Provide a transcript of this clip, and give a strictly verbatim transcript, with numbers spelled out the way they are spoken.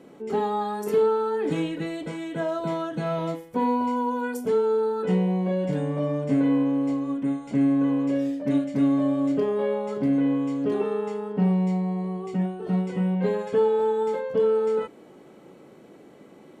'Cause you're living in a world of force. Do, do, do, do, do, do, do, do, do, do, do, do.